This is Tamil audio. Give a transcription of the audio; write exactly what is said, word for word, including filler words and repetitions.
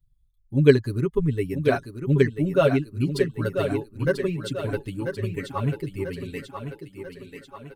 உங்களுக்கு விருப்பமில்லை என்றால் உங்கள் பூங்காவில் நீச்சல் குளத்தையோ உடற்பயிற்சி கூடத்தையோ நீங்கள் அமைக்க தேவையில்லை.